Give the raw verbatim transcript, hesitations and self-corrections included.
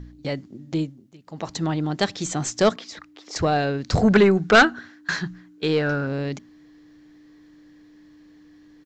il y a des, des comportements alimentaires qui s'instaurent, qu'ils, qu'ils soient euh, troublés ou pas. Et euh,